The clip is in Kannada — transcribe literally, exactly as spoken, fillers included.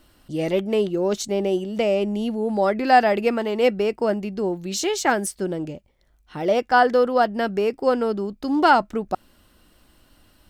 ಎರಡ್ನೇ ಯೋಚ್ನೆನೇ ಇಲ್ದೇ ನೀವು ಮಾಡ್ಯುಲರ್ ಅಡ್ಗೆಮನೆನೇ ಬೇಕು ಅಂದಿದ್ದು ವಿಶೇಷ ಅನ್ಸ್ತು ನಂಗೆ. ಹಳೇ ಕಾಲ್ದೋರು ಅದ್ನ ಬೇಕು ಅನ್ನೋದು ತುಂಬಾ ಅಪ್ರೂಪ.